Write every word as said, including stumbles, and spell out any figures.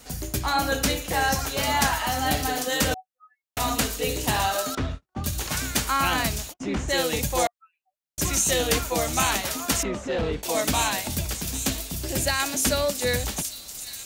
On the big couch, yeah, I like my little on the big couch. I'm too silly for, too silly for my, too silly for my. Cause I'm a soldier.